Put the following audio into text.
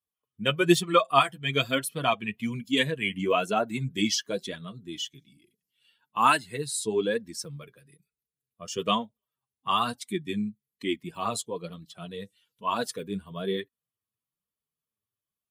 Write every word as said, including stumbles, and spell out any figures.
नब्बे दशमलव आठ मेगाहर्ट्ज पर आपने ट्यून किया है रेडियो आजाद हिंद, देश का चैनल देश के लिए। आज है सोलह दिसंबर का दिन और श्रोताओं, आज के दिन के इतिहास को अगर हम छाने तो आज का दिन हमारे